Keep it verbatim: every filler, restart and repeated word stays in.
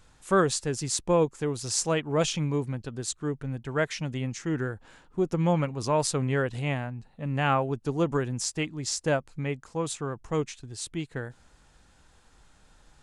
First, as he spoke, there was a slight rushing movement of this group in the direction of the intruder, who at the moment was also near at hand, and now, with deliberate and stately step, made closer approach to the speaker.